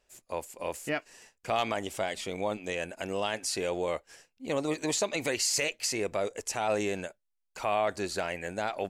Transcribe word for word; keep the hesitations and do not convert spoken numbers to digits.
of of yep. car manufacturing, weren't they? And, and Lancia were, you know, there was, there was something very sexy about Italian car design, and that